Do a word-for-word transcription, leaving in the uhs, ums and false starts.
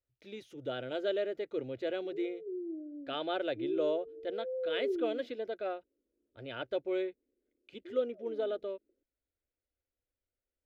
कितली सुदारणा जाल्या रे त्या कर्मचाऱ्यामदीं. कामार लागिल्लो तेन्ना कांयच कळनाशिल्लें ताका, आनी आतां पळय, कितलो निपूण जाला तो.